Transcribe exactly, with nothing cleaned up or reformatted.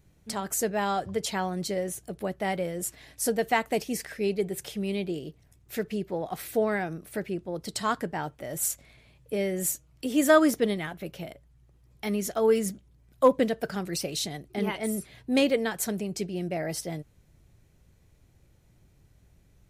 talks about the challenges of what that is. So the fact that he's created this community for people, a forum for people to talk about this, is he's always been an advocate, and he's always opened up the conversation and, yes. and made it not something to be embarrassed in.